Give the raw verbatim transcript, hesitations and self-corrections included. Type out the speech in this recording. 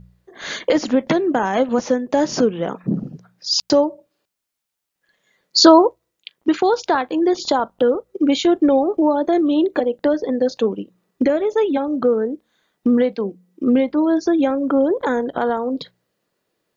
is written by Vasanta Surya. So, so before starting this chapter, we should know who are the main characters in the story. There is a young girl, Mridu. Mridu is a young girl and around